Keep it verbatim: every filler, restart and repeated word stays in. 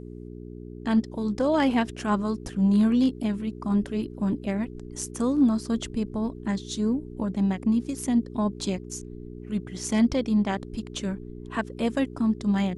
And although I have traveled through nearly every country on earth, still no such people as you or the magnificent objects represented in that picture have ever come to my